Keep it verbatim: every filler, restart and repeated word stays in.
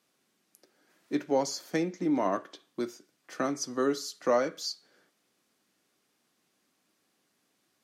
It was faintly marked with transverse stripes.